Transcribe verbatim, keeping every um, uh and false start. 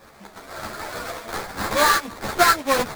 Long, strong voice.